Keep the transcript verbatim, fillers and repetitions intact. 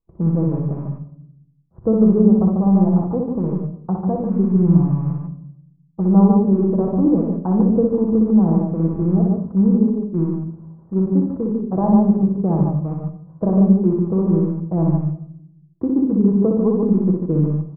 Елизавета. В то же время послания апостолов остались без внимания. В научной литературе они только упоминаются, например, в книге «Стиль» Святительской раннее христианство, страница истории М. тысяча девятьсот восемьдесят семь.